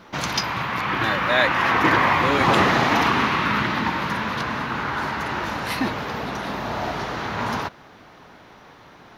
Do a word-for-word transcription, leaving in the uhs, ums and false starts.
Alright, back.